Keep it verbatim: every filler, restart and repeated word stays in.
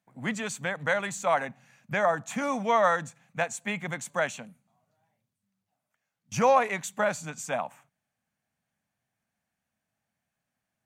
We just barely started. There are two words that speak of expression. Joy expresses itself.